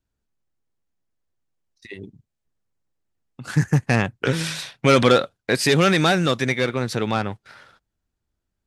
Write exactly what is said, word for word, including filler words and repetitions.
Sí. Bueno, pero eh, si es un animal, no tiene que ver con el ser humano.